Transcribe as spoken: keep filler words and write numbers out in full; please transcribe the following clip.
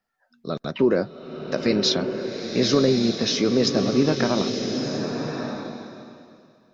La natura, de fent-se, és una imitació més de la vida que de l'altra.